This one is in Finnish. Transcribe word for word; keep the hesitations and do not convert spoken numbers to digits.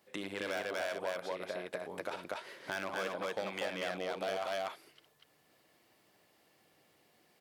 pidettiin hirveän hyvää puheenvuoro siitä, että kuinka hän on hoitanut hommia ja muuta. Ja